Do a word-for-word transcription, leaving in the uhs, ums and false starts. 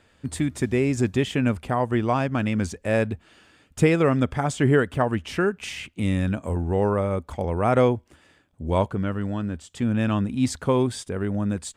To today's edition of Calvary Live. My name is Ed Taylor. I'm the pastor here at Calvary Church in Aurora, Colorado. Welcome everyone that's tuning in on the East Coast, everyone that's